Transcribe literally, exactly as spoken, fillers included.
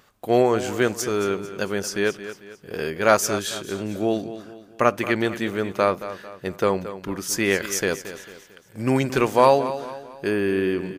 com a Juventus a, a vencer, uh, graças a um golo praticamente inventado então por C R sete. No intervalo, uh,